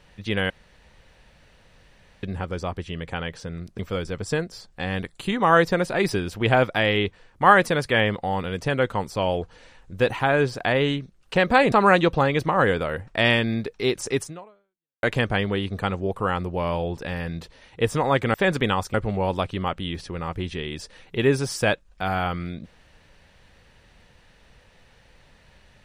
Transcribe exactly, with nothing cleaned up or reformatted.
you know, didn't have those R P G mechanics and think for those ever since. And cue Mario Tennis Aces. We have a Mario Tennis game on a Nintendo console that has a campaign. Time around you're playing as Mario though, and it's it's not a campaign where you can kind of walk around the world, and it's not like, you know, fans have been asking open world like you might be used to in R P Gs. It is a set um